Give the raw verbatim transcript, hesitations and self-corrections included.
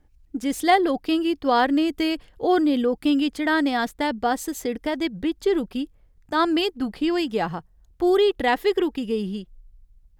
जिसलै लोकें गी तोआरने ते होरनें लोकें गी चढ़ाने आस्तै बस्स सिड़कै दे बिच्च रुकी तां में दुखी होई गेआ हा। पूरी ट्रैफिक रुकी गेई ही।